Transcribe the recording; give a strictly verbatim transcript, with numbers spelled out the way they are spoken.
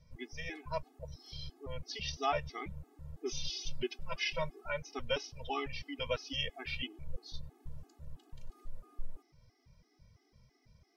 gesehen habe auf äh, zig Seiten, ist mit Abstand eines der besten Rollenspiele, was je erschienen ist.